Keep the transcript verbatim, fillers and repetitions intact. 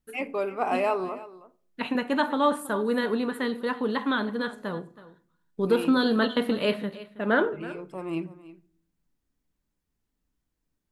ناكل بقى يلا. احنا كده خلاص سوينا، قولي مثلا الفراخ واللحمه عندنا استوى، وضفنا ماشي. الملح في الاخر، تمام. ايوه تمام.